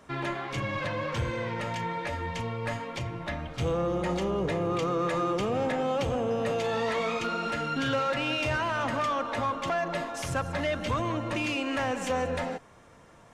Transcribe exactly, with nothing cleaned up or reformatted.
लोरिया होठों पर सपने बुनती नजर